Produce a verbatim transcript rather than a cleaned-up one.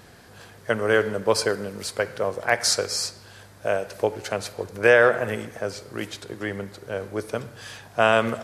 Aaron O'Riordan and Bus Éireann in respect of access uh, to public transport there, and he has reached agreement uh, with them. Um,